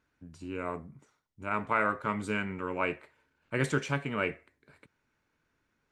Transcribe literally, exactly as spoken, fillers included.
Yeah, the Empire comes in, or like, I guess they're checking like